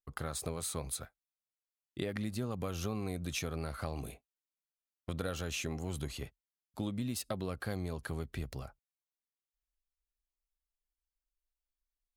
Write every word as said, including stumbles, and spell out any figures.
красного солнца и оглядел обожженные до черна холмы. В дрожащем воздухе клубились облака мелкого пепла.